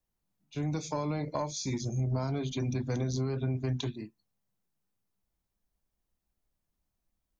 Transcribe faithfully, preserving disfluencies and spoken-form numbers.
During the following off-season, he managed in the Venezuelan Winter League.